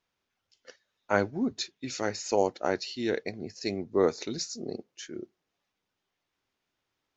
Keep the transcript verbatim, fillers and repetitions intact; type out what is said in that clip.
I would if I thought I'd hear anything worth listening to.